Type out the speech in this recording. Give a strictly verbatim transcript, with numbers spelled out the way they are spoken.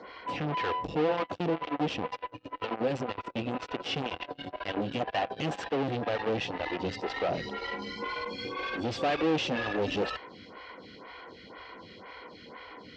counter poor keto conditions, the resonance begins to change, and we get that escalating vibration that we just described. This vibration will just